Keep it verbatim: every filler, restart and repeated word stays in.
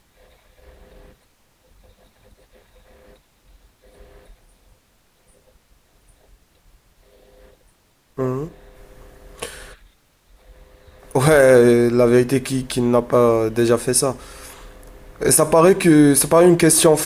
Mhm. Ouais, la vérité, qui, qui n'a pas déjà fait ça? Et ça paraît que, ça paraît une question